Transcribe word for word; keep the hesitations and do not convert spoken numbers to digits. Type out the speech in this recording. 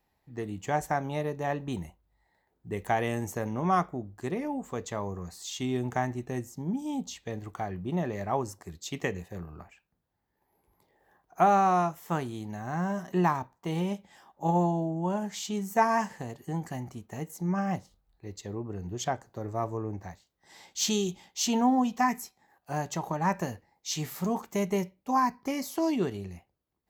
delicioasa miere de albine, de care însă numai cu greu făceau rost și în cantități mici, pentru că albinele erau zgârcite de felul lor. A, făină, lapte, ouă și zahăr în cantități mari, le ceru Brândușa câtorva voluntari. Și, și nu uitați, ciocolată și fructe de toate soiurile.